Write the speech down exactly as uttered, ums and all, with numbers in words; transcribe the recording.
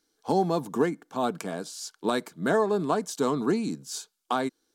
home of great podcasts like Marilyn Lightstone Reads, I